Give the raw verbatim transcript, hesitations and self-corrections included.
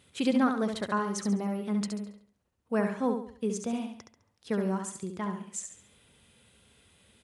She did not lift her eyes when Mary entered. Where hope is dead, curiosity dies.